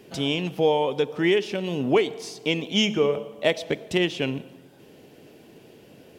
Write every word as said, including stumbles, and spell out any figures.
For the creation waits in eager expectation